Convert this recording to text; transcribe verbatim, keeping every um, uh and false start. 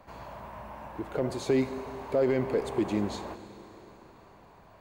We've come to see Dave Empet's pigeons.